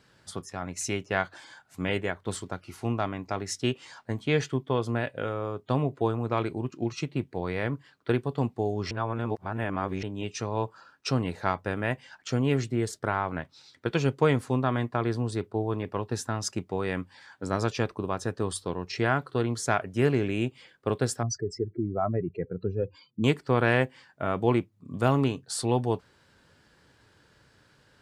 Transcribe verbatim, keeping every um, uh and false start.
v sociálnych sieťach, v médiách, to sú takí fundamentalisti. Len tiež tuto sme e, tomu pojmu dali urč, určitý pojem, ktorý potom používame a vyjde niečoho, čo nechápeme, čo nie vždy je správne. Pretože pojem fundamentalizmus je pôvodne protestantský pojem na začiatku dvadsiateho storočia, ktorým sa delili protestantské cirkvy v Amerike, pretože niektoré boli veľmi slobodné